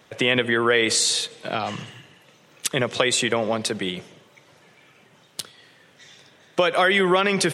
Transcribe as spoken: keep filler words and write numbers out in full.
at the end of your race um, in a place you don't want to be. But are you running to